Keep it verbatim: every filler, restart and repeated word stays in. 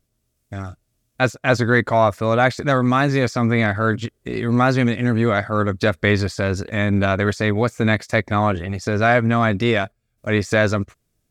Yeah. That's, that's a great call out, Phil. It actually, that reminds me of something I heard. It reminds me of an interview I heard of Jeff Bezos says, and uh, they were saying, what's the next technology? And he says, I have no idea. But he says, I'm